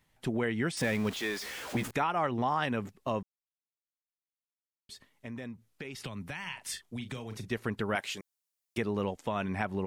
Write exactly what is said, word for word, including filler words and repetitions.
to where you're saying, which is we've got our line of, of and then based on that, we go into different directions, get a little fun and have a little